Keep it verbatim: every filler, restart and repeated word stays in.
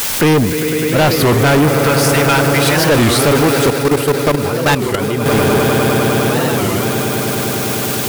प्रेम र श्रद्धायुक्त सेवा विशेष गरी सर्वोच्च पुरुषोत्तम भगवानको निम्ति